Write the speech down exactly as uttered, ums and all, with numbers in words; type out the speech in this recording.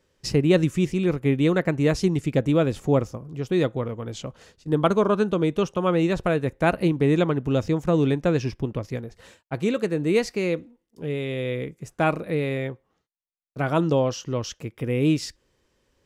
sería difícil y requeriría una cantidad significativa de esfuerzo. Yo estoy de acuerdo con eso. Sin embargo, Rotten Tomatoes toma medidas para detectar e impedir la manipulación fraudulenta de sus puntuaciones. Aquí lo que tendríais que eh, estar eh, tragándoos los que creéis